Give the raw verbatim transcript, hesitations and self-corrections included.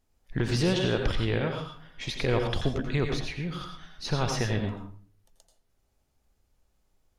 Le visage de la prieure, jusqu'alors trouble et obscur, sera serein.